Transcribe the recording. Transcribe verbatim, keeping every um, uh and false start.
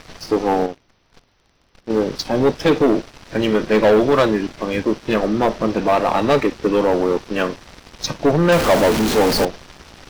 있어서 뭐 잘못해도 아니면 내가 억울한 일 당해도 그냥 엄마 아빠한테 말을 안 하게 되더라고요. 그냥 자꾸 혼날까봐 무서워서.